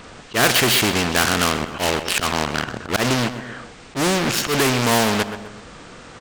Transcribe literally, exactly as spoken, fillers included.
گرچه شیرین دهنان پادشاهانند، ولی او سلیمان